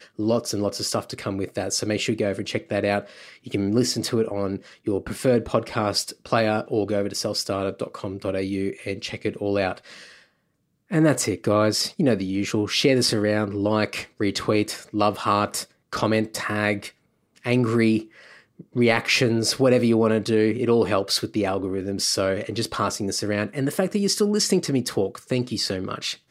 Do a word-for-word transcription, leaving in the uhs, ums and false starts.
Lots and lots of stuff to come with that. So make sure you go over and check that out. You can listen to it on your preferred podcast player or go over to self starter dot com dot a u and check it all out. And that's it, guys. You know the usual. Share this around, like, retweet, love heart, comment, tag, angry reactions, whatever you want to do. It all helps with the algorithms. So, and just passing this around. And the fact that you're still listening to me talk, thank you so much.